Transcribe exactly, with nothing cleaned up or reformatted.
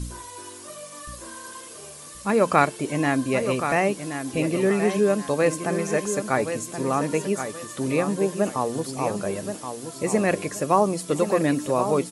Ajokartti enämpiä ei päi, henkilöllisyyden tovestamiseksi kaikissa tilanteissa tulien vuoden allus alkaen. Esimerkiksi valmistodokumentua voit